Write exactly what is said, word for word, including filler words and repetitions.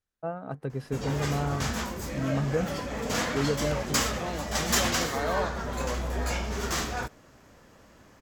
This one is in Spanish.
hasta que se ponga más, más denso. Y ya tienes tu-